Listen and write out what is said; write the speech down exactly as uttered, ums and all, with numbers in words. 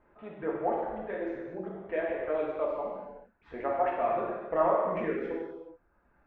que demonstra que o interesse público quer que aquela licitação seja afastada para o dinheiro